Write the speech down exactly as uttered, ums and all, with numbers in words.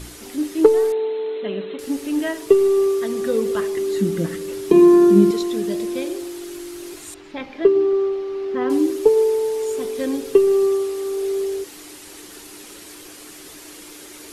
second finger, play your second finger and go back to black. Can you just do that again? Second, thumb, second,